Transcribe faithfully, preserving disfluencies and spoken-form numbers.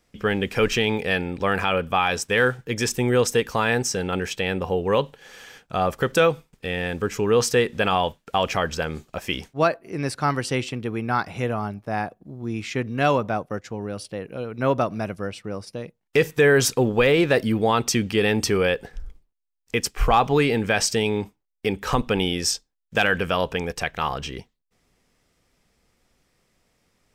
deeper into coaching and learn how to advise their existing real estate clients and understand the whole world of crypto and virtual real estate, then I'll I'll charge them a fee. What in this conversation did we not hit on that we should know about virtual real estate, uh, know about metaverse real estate? If there's a way that you want to get into it, it's probably investing in companies that are developing the technology.